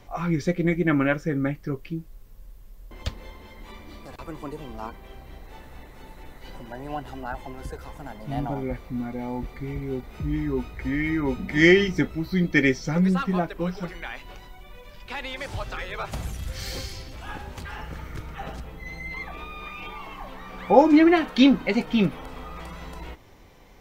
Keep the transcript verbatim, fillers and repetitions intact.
Ay, o sea que no hay que enamorarse del maestro King. แต่ถ้าเป็นคนที่ผมรักผมไม่มีวันทำร้ายความรู้สึกเขาขนาดนี้แน่นอน lastimará, ok, ok, ok, ok, se puso interesante la cosa. แค่นี้ไม่พอใจใช่ปะ Oh, mira, mira, Kim, ese es Kim.